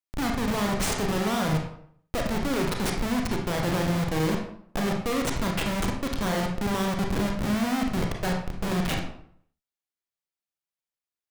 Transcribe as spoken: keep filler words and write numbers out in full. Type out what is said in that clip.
Happy lives still alive, but the village was polluted by the Roman war, and the first countries of the time demanded that the movement back to the village.